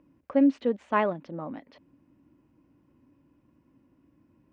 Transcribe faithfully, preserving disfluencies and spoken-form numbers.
Clem stood silent a moment.